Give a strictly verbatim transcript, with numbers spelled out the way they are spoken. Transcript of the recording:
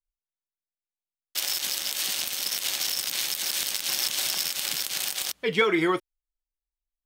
Hey, Jody here with